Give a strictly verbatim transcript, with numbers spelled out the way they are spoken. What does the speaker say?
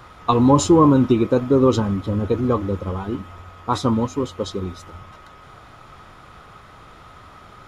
El mosso amb antiguitat de dos anys en aquest lloc de treball passa a mosso especialista.